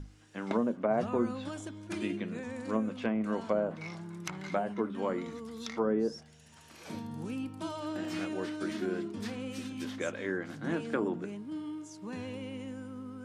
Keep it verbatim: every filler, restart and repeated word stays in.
and run it backwards so you can run the chain real fast backwards while you spray it, and that works pretty good. It's just got air in it, and it's got a little bit